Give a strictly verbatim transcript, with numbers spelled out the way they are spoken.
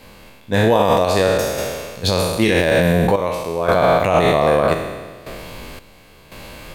ne huonoat asiat ja sellaiset virheet korostuu aika radikaalillakin